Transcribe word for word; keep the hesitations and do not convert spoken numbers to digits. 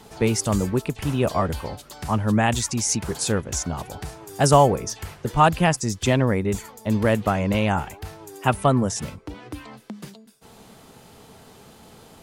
based on the Wikipedia article on Her Majesty's Secret Service novel. As always, the podcast is generated and read by an A I. Have fun listening.